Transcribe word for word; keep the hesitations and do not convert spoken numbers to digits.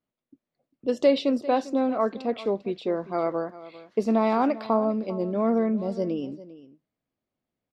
The station's best-known architectural feature, however, is an Ionic column in the northern mezzanine.